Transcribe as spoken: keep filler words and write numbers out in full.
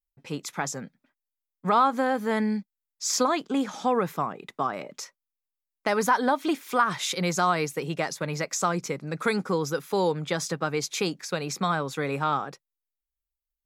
Pete's present, rather than slightly horrified by it. There was that lovely flash in his eyes that he gets when he's excited and the crinkles that form just above his cheeks when he smiles really hard.